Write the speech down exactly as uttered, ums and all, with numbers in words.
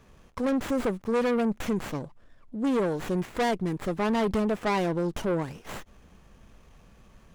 glimpses of glittering tinsel, wheels and fragments of unidentifiable toys.